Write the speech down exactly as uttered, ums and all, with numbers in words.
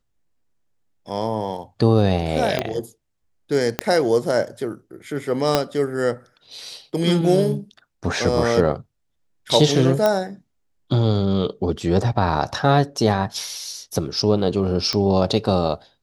哦，泰国，对，对，泰国菜就是是什么？就是冬阴嗯，功，不是不呃，是，炒红油其实。菜。嗯，我觉得吧，他家怎么说呢？就是说这个